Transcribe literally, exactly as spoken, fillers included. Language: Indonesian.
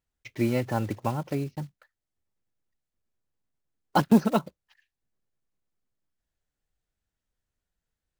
Istrinya cantik banget lagi kan.